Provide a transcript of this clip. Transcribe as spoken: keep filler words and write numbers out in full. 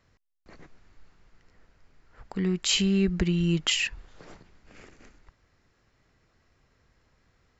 включи бридж